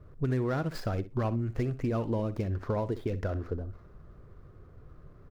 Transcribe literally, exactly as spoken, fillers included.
When they were out of sight, Robin thanked the outlaw again for all that he had done for them.